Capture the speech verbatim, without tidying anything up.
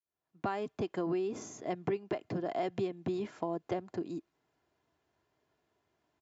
buy takeaways and bring back to the Airbnb for them to eat